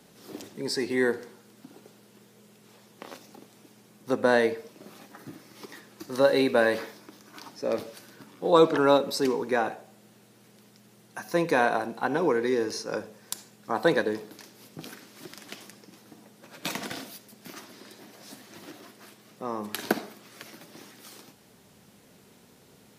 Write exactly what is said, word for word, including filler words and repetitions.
You can see here the bay, the eBay. So we'll open it up and see what we got. I think I, I know what it is, so, or I think I do. Um,